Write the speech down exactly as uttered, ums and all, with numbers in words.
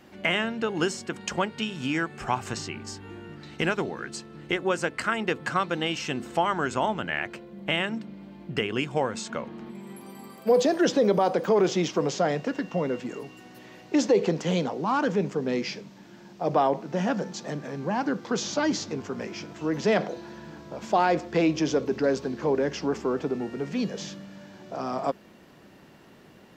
and a list of twenty-year prophecies. In other words, it was a kind of combination farmer's almanac and daily horoscope. What's interesting about the codices from a scientific point of view is they contain a lot of information about the heavens, and, and rather precise information. For example, uh, five pages of the Dresden Codex refer to the movement of Venus. Uh,